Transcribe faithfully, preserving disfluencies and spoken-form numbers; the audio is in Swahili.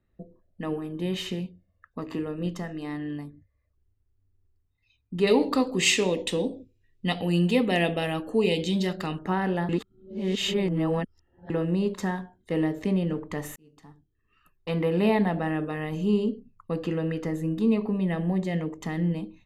na uendeshe kwa kilomita mia nne. Geuka kushoto na uingie barabara kuu ya Jinja Kampala kilomita thelathini nukta sita. Endelea na barabara hii kwa kilomita zingine kumi na moja nukta nne